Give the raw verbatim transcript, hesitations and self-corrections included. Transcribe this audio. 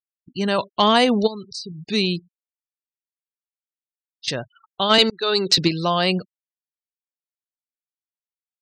You know, I want to be, I'm going to be lying